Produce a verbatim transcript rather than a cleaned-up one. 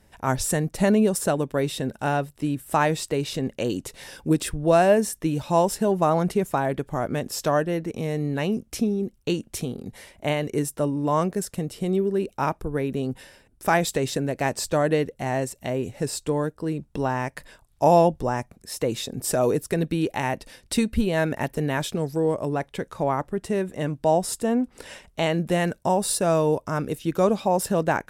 our centennial celebration of the Fire Station eight, which was the Halls Hill Volunteer Fire Department, started in nineteen eighteen and is the longest continually operating fire station that got started as a historically Black all Black station. So it's going to be at two p.m. at the National Rural Electric Cooperative in Ballston. And then also, um, if you go to halls hill dot